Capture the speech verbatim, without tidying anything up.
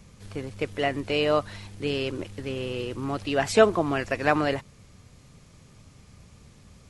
de este planteo de, de motivación como el reclamo de las